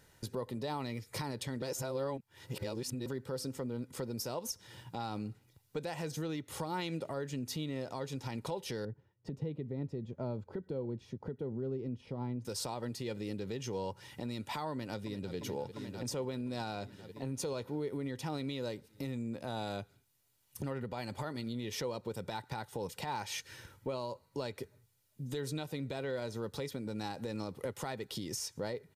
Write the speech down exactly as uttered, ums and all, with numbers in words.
is broken down and kind of turned bestseller. It loosened every person from them, for themselves. Um, but that has really primed Argentina, Argentine culture to take advantage of crypto, which crypto really enshrines the sovereignty of the individual and the empowerment of the individual. And so when, uh, and so like when you're telling me like in, uh, in order to buy an apartment, you need to show up with a backpack full of cash. Well, like there's nothing better as a replacement than that, than a, a private keys, right?